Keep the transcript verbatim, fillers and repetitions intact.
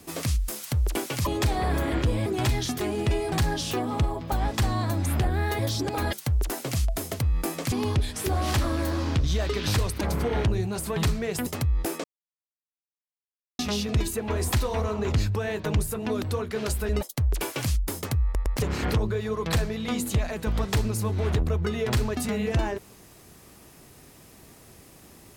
Я как жесток волны на своем месте. Очищены все мои стороны, поэтому со мной только настоящий. Трогаю руками листья, это подобно свободе проблемы материальной.